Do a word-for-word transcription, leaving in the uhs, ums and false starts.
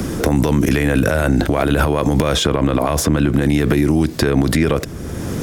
تنضم إلينا الآن وعلى الهواء مباشرة من العاصمة اللبنانية بيروت مديرة